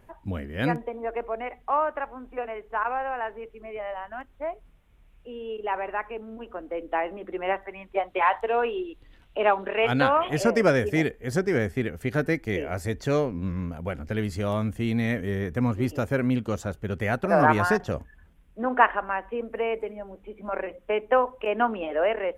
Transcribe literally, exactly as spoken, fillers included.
Muy bien. Que han tenido que poner otra función el sábado a las diez y media de la noche y la verdad que muy contenta. Es mi primera experiencia en teatro y era un reto. Ana, eso te iba a decir, eso te iba a decir. Fíjate que sí. has hecho, bueno, televisión, cine, eh, te hemos visto sí. hacer mil cosas, pero teatro Programa. no habías hecho. Nunca jamás, siempre he tenido muchísimo respeto, que no miedo, ¿eh?